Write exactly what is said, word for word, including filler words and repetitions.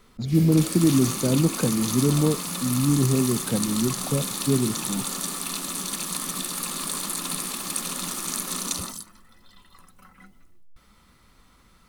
Azwi muri filime zitandukanye zirimo iy'uruhererekane yitwa Seburikoko.